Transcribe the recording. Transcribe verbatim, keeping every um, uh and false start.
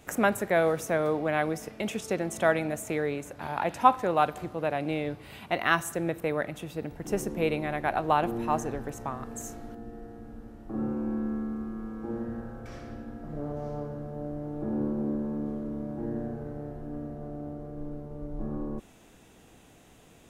Six months ago or so, when I was interested in starting this series, uh, I talked to a lot of people that I knew and asked them if they were interested in participating, and I got a lot of positive response.